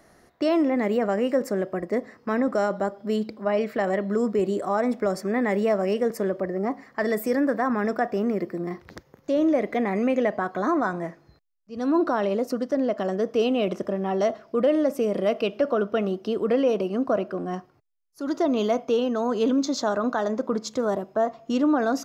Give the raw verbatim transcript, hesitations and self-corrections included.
தேனில் நிறைய வகைகள் சொல்லப்படுது. Manuka, buckwheat, wild flower, blueberry, orange பிளாசம்னு நிறைய வகைகள் சொல்லப்படுதுங்க. அதில் சிறந்ததாக மனுகா தேன் இருக்குங்க. தேனில் இருக்க நன்மைகளை பார்க்கலாம் வாங்க. தினமும் காலையில் சுடுதண்ணில் கலந்து தேனை எடுத்துக்கிறனால உடலில் சேர்கிற கெட்ட கொழுப்பை நீக்கி உடல் எடையும் குறைக்குங்க. சுடு தண்ணியில் தேனோ எலுமிச்சை சாறும் கலந்து குடிச்சிட்டு வரப்போ இருமலும்